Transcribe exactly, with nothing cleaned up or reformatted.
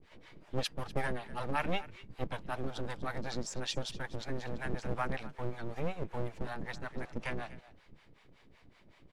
i es porti al barri i per tant doncs, adequar aquestes instal·lacions perquè els nens i les nenes del barri les puguin gaudir i puguin fer aquesta pràctica